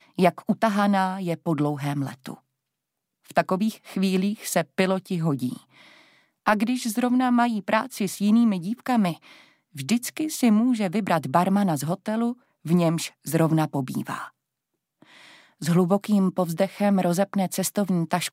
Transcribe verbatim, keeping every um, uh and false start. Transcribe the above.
jak utahaná je po dlouhém letu. V takových chvílích se piloti hodí. A když zrovna mají práci s jinými dívkami, vždycky si může vybrat barmana z hotelu, v němž zrovna pobývá. S hlubokým povzdechem rozepne cestovní tašku